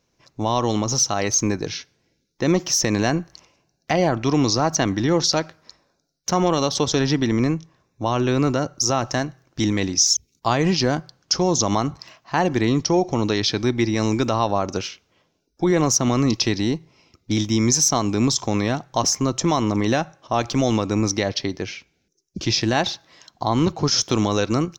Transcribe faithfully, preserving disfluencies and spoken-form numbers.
var olması sayesindedir. Demek istenilen, eğer durumu zaten biliyorsak, tam orada sosyoloji biliminin varlığını da zaten bilmeliyiz. Ayrıca çoğu zaman her bireyin çoğu konuda yaşadığı bir yanılgı daha vardır. Bu yanılsamanın içeriği, bildiğimizi sandığımız konuya aslında tüm anlamıyla hakim olmadığımız gerçeğidir. Kişiler, anlık koşuşturmalarının